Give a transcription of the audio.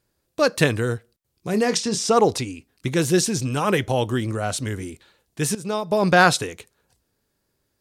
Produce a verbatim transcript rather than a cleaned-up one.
but tender. My next is subtlety, because this is not a Paul Greengrass movie. This is not bombastic.